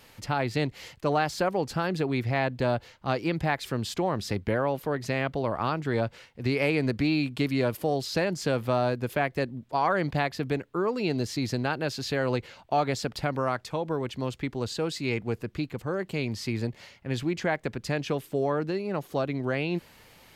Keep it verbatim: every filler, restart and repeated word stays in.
ties in the last several times that we've had uh, uh, impacts from storms, say Beryl, for example, or Andrea. The A and the B give you a full sense of uh, the fact that our impacts have been early in the season, not necessarily August, September, October, which most people associate with the peak of hurricane season. And as we track the potential for the, you know, flooding, rain,